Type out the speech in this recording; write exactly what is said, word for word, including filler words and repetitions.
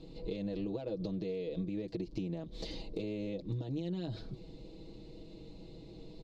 en el lugar donde vive Cristina. Eh, mañana